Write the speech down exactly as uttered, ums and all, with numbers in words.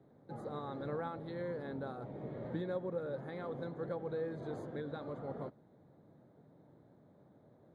Um, and around here, and uh, being able to hang out with him for a couple of days just made it that much more comfortable.